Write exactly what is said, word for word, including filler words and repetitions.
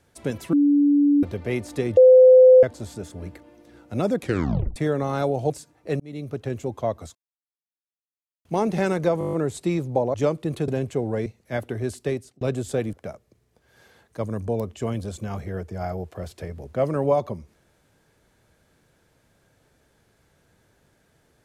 Spent three debate stage in Texas this week. Another candidate here in Iowa holds and meeting potential caucus. Montana Governor Steve Bullock jumped into the presidential race after his state's legislative up. Governor Bullock joins us now here at the Iowa Press Table. Governor, welcome.